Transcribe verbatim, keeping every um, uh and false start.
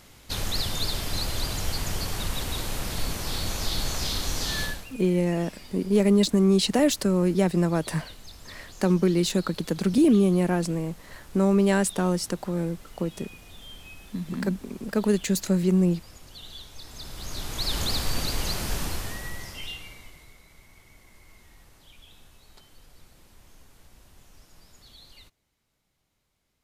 И я, конечно, не считаю, что я виновата. Там были еще какие-то другие мнения разные, но у меня осталось такое какое-то, mm-hmm. как, какое-то чувство вины.